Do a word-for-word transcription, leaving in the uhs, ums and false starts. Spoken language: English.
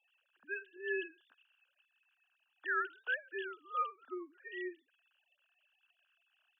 This is irrespective of who it is.